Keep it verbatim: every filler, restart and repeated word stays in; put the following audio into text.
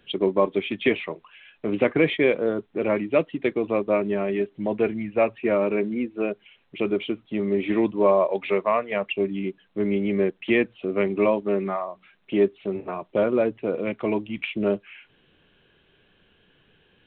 czego bardzo się cieszą. W zakresie realizacji tego zadania jest modernizacja remizy, przede wszystkim źródła ogrzewania, czyli wymienimy piec węglowy na piec na pelet ekologiczny.